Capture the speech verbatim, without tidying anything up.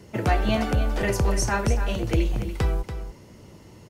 Ser valiente, responsable e inteligente.